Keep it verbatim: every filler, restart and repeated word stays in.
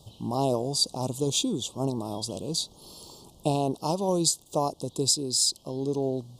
miles out of their shoes, running miles that is. And I've always thought that this is a little